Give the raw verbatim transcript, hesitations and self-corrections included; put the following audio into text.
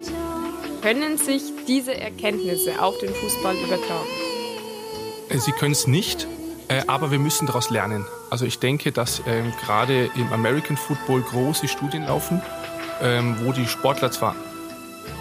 Können sich diese Erkenntnisse auf den Fußball übertragen? Sie können es nicht, aber wir müssen daraus lernen. Also ich denke, dass ähm, gerade im American Football große Studien laufen, ähm, wo die Sportler zwar